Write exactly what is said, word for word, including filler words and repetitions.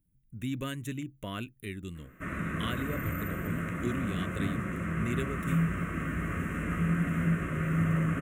ദീപാഞ്ജലി പാൽ എഴുതുന്നു, ആലിയ ഭട്ടിനൊപ്പം ഒരു യാത്രയും നിരവധി